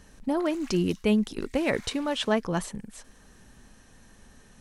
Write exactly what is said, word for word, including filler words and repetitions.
No, indeed, thank you. They are too much like lessons.